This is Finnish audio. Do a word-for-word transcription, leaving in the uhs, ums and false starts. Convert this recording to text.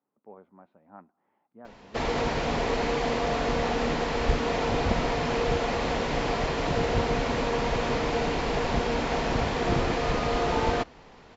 Pohjoismaissa ihan jälkeen.